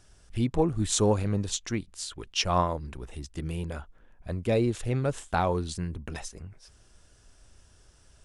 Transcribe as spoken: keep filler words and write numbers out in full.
People who saw him in the streets were charmed with his demeanor and gave him a thousand blessings.